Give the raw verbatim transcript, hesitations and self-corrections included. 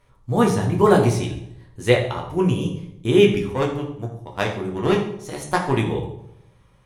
মই জানিব লাগিছিল যে আপুনি এই বিষয়টোত মোক সহায় কৰিবলৈ চেষ্টা কৰিব